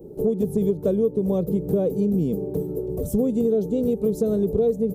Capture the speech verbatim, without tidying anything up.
находятся вертолеты марки Ка и Ми. В свой день рождения профессиональный праздник